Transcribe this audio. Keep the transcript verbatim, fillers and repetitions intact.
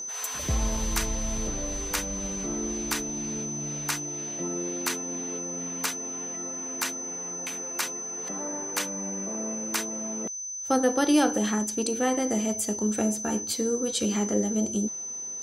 For the body of the hat, we divided the head circumference by two, which we had eleven inches.